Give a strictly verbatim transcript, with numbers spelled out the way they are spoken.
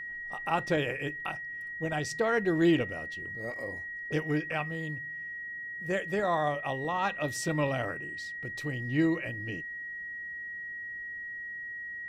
I'll tell you, it, I, when I started to read about you, uh-oh, it was, I mean, there there are a lot of similarities between you and me.